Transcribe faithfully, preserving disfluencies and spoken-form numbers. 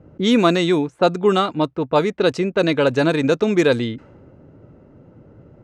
ಈ ಮನೆಯು ಸದ್ಗುಣ ಮತ್ತು ಪವಿತ್ರ ಚಿಂತನೆಗಳ ಜನರಿಂದ ತುಂಬಿರಲಿ.